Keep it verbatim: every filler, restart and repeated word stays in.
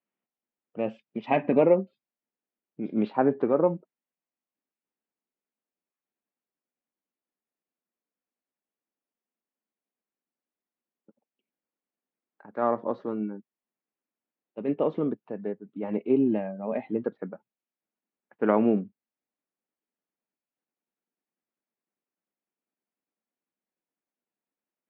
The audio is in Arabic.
بس مش حابب تجرب؟ م- مش حابب تجرب؟ هتعرف اصلا. طب انت اصلا بت... ب- ب- يعني ايه الروائح اللي انت بتحبها في العموم؟